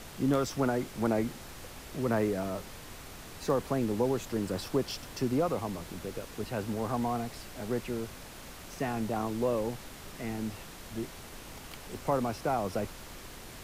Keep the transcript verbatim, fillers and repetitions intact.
You notice when I when I when I uh, started playing the lower strings, I switched to the other humbucking pickup, which has more harmonics, a richer sound down low, and the, part of my style is I